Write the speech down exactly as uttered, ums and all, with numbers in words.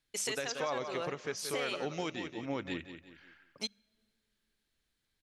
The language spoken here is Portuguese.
Isso, o da escola, que o professor... Sei. O Moody, o Moody.